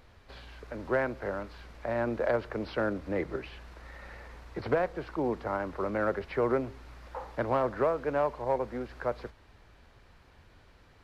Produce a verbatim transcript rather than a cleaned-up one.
and grandparents, and as concerned neighbors. It's back to school time for America's children, and while drug and alcohol abuse cuts